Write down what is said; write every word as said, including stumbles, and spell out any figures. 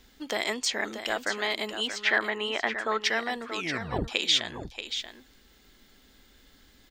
the interim the government interim in East Germany, Germany until German reunification.